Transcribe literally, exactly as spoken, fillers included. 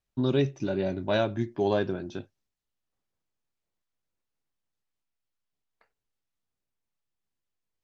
Bunları ettiler yani. Bayağı büyük bir olaydı bence.